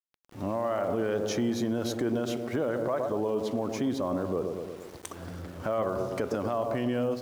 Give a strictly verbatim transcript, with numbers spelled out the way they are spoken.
All right, look at that cheesiness, goodness. Yeah, I probably could have loaded some more cheese on there, but however, got them jalapenos.